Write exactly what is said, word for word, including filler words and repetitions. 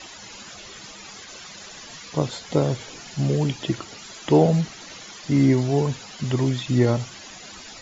Поставь мультик том и его друзья.